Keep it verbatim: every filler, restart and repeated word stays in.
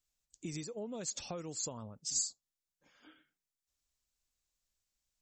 It is almost total silence.